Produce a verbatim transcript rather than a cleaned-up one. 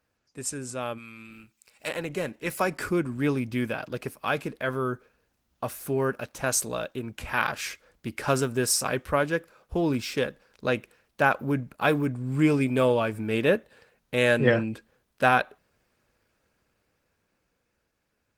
This is um and, and again, if I could really do that, like if I could ever afford a Tesla in cash because of this side project, holy shit. Like that would I would really know I've made it. Yeah. And that